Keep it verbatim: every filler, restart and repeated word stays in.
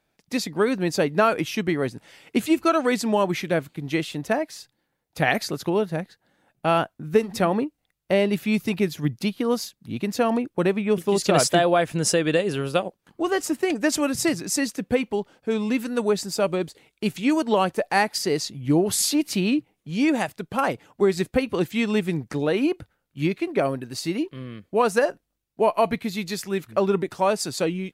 disagree with me and say, no, it should be a reason. If you've got a reason why we should have a congestion tax, tax, let's call it a tax, uh, then tell me. And if you think it's ridiculous, you can tell me whatever your You're thoughts just gonna are. Just going to stay away from the C B D as a result. Well, that's the thing. That's what it says. It says to people who live in the western suburbs, if you would like to access your city, you have to pay. Whereas if people, if you live in Glebe, you can go into the city. Mm. Why is that? Well, oh, because you just live a little bit closer. So you